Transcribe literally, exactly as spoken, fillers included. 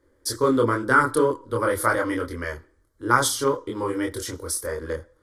Secondo mandato dovrai fare a meno di me. Lascio il Movimento cinque Stelle.